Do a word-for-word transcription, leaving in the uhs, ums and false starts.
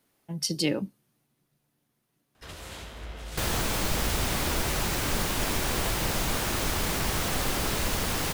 to do.